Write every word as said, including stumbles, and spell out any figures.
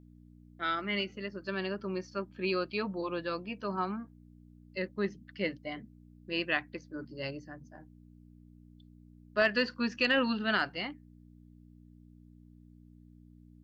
हाँ, मैंने इसीलिए सोचा, मैंने कहा तुम इस वक्त फ्री होती हो, बोर हो जाओगी, तो हम क्विज खेलते हैं। मेरी प्रैक्टिस भी होती जाएगी साथ साथ। पर तो इस क्विज के ना रूल्स बनाते हैं।